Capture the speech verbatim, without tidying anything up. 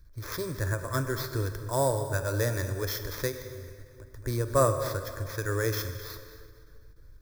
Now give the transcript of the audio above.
He seemed to have understood all that Olenin wished to say to him, but to be above such considerations.